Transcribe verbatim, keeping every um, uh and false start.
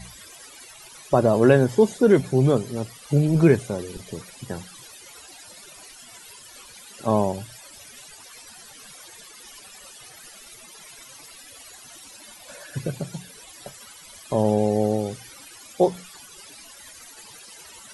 맞아. 원래는 소스를 부으면 그냥 동그랬어야 돼. 이렇게 그냥. 어. 어. 어.